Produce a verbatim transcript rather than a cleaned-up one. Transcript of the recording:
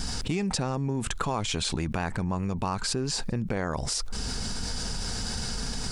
He and Tom moved cautiously back among the boxes and barrels.